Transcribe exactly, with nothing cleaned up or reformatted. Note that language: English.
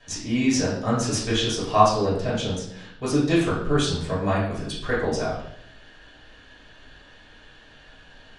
His ease and unsuspicious of hostile intentions was a different person from Mike with his prickles out.